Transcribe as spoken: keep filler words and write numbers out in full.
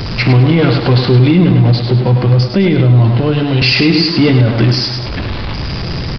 Žmonijos pasauliniu mastu paprastai yra matuojama šiais vienetais.